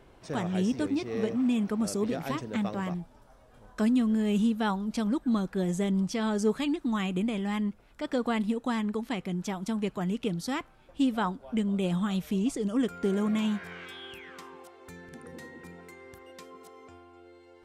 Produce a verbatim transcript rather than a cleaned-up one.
Quản lý tốt nhất vẫn nên có một số biện pháp an toàn. Có nhiều người hy vọng trong lúc mở cửa dần cho du khách nước ngoài đến Đài Loan, các cơ quan hữu quan cũng phải cẩn trọng trong việc quản lý kiểm soát, hy vọng đừng để hoài phí sự nỗ lực từ lâu nay.